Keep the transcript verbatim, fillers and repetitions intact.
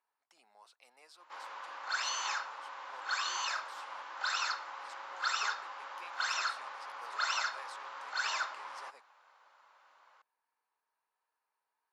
Timos en eso que escuchamos por una acción. Es un montón de pequeñas acciones. Entonces, resulta que dices de